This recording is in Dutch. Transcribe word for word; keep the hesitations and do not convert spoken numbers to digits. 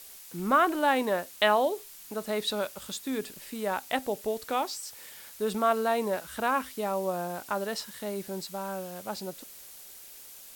Madeleine L. Dat heeft ze gestuurd via Apple Podcasts. Dus Madeleine, graag jouw uh, adresgegevens waar, uh, waar ze naartoe...